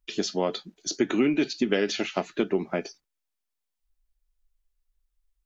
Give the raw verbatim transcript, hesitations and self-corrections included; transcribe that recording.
Wort. Es begründet die Weltherrschaft der Dummheit.